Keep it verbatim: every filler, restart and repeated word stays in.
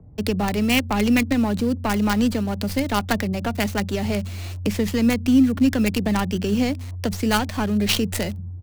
के बारे में पार्लियामेंट में मौजूद पार्लिमानी जमातों से राब्ता करने का फैसला किया है। इस सिलसिले में तीन रुकनी कमेटी बना दी गई है। तफसीलात हारून रशीद से।